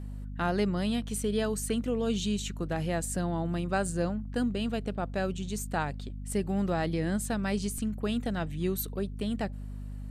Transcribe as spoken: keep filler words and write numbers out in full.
A Alemanha, que seria o centro logístico da reação a uma invasão, também vai ter papel de destaque. Segundo a aliança, mais de cinquenta navios, oitenta